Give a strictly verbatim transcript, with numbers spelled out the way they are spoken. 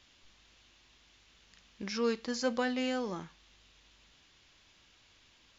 джой ты заболела